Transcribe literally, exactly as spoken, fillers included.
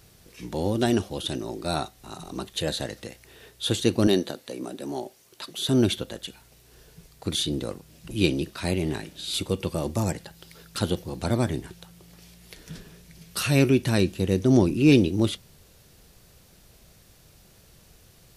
膨大な放射能がまき散らされて、そしてごねん経った今でもたくさんの人たちが苦しんでおる。家に帰れない、仕事が奪われたと、家族がバラバラになった。帰りたいけれども家にもし